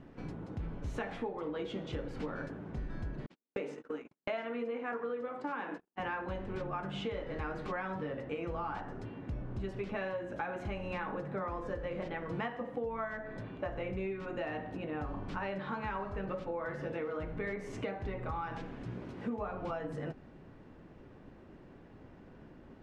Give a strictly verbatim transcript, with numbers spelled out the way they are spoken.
sexual relationships were, basically. And I mean, they had a really rough time, and I went through a lot of shit, and I was grounded a lot. Just because I was hanging out with girls that they had never met before, that they knew that, you know, I had hung out with them before, so they were like very skeptic on who I was and